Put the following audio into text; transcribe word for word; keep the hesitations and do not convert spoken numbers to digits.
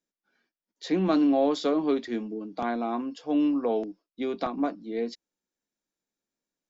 請問我想去屯門大欖涌路要搭乜嘢車